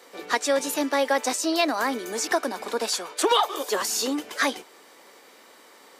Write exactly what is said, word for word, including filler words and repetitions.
八王子先輩が邪神への愛に無自覚なことでしょう。そま邪神？はい。